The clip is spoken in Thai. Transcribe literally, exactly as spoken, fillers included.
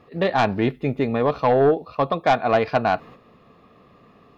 ได้อ่านบรีฟจริงๆไหมว่าเขาเขาต้องการอะไรขนาด